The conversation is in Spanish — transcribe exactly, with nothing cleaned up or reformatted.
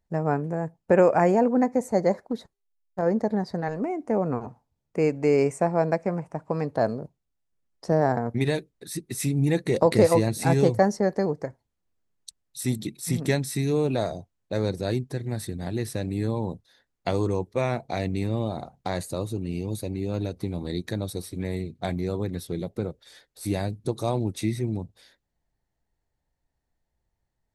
La banda. Pero ¿hay alguna que se haya escuchado internacionalmente o no? De, de esas bandas que me estás comentando. O sea, Mira, sí, sí, mira que, ¿o que qué, sí o han a qué sido, canción te gusta? sí, que- sí que Ujú. han sido la, la verdad internacionales, han ido a Europa, han ido a, a Estados Unidos, han ido a Latinoamérica, no sé si le- han ido a Venezuela, pero sí han tocado muchísimo.